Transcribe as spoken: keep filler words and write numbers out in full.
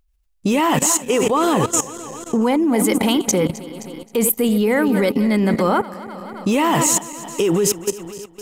Yes, it was. When was it painted? Is the year written in the book? Yes, it was